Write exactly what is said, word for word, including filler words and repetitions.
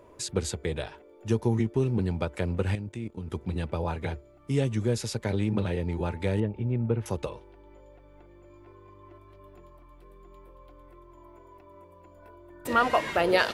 bersepeda. Jokowi pun menyempatkan berhenti untuk menyapa warga. Ia juga sesekali melayani warga yang ingin berfoto. Mam kok banyak